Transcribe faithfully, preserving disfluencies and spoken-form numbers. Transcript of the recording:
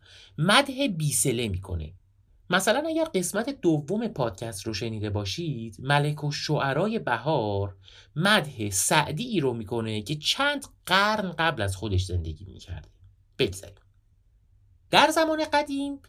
مدح بی‌صله میکنه. مثلا اگر قسمت دوم پادکست رو شنیده باشید، ملک الشعرای بهار مدح سعدی رو میکنه که چند قرن قبل از خودش زندگی میکرده. بگذاریم. در زمان قدیم